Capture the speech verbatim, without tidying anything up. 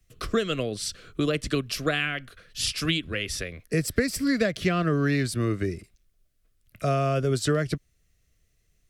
criminals who like to go drag street racing. It's basically that Keanu Reeves movie uh, that was directed